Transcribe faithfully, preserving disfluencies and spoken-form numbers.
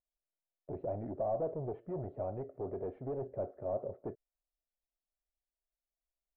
Durch eine Überarbeitung der Spielmechanik wurde der Schwierigkeitsgrad auf